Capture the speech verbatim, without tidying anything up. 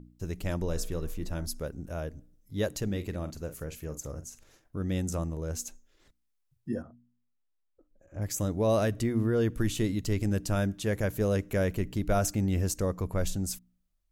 to the Campbell ice field a few times, but uh, yet to make it onto that fresh field. So it remains on the list. Yeah. Excellent. Well, I do really appreciate you taking the time, Jack. I feel like I could keep asking you historical questions